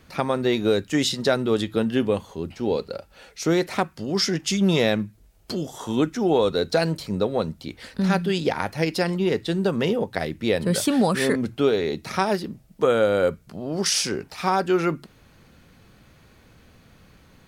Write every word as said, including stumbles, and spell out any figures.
他们这个最新战斗机跟日本合作的，所以它不是今年不合作的暂停的问题，它对亚太战略真的没有改变的，就是新模式。嗯、对，它呃不是，它就是。